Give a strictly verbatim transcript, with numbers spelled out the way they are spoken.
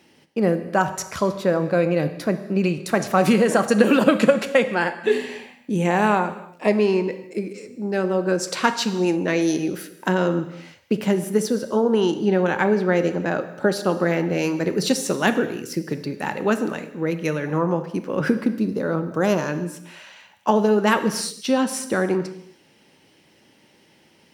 you know, that culture ongoing, you know, twenty, nearly twenty-five years after No Logo came out. Yeah. I mean, No Logo's touchingly naive um, because this was only, you know, when I was writing about personal branding, but it was just celebrities who could do that. It wasn't like regular, normal people who could be their own brands. Although that was just starting to